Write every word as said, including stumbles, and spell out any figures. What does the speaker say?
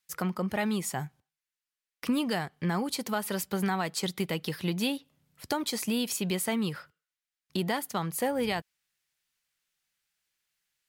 компромисса. Книга научит вас распознавать черты таких людей, в том числе и в себе самих, и даст вам целый ряд